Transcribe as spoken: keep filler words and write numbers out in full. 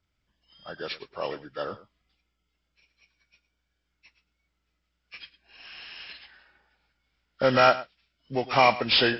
I guess would probably be better. And that will compensate